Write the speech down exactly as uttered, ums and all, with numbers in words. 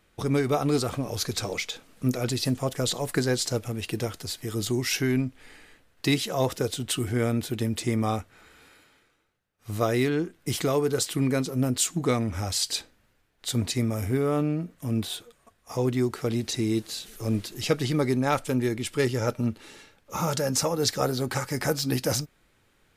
auch immer über andere Sachen ausgetauscht. Und als ich den Podcast aufgesetzt habe, habe ich gedacht, das wäre so schön, dich auch dazu zu hören zu dem Thema, weil ich glaube, dass du einen ganz anderen Zugang hast zum Thema Hören und Audioqualität. Und ich habe dich immer genervt, wenn wir Gespräche hatten, oh, dein Sound ist gerade so kacke, kannst du nicht das?